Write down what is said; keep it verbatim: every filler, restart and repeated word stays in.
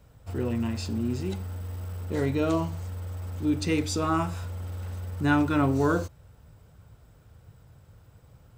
Really nice and easy. There we go. Glue tape's off. Now I'm going to work